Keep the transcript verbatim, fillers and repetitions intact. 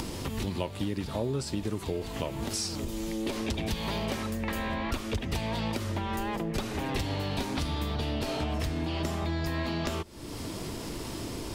und lackiere alles wieder auf Hochglanz.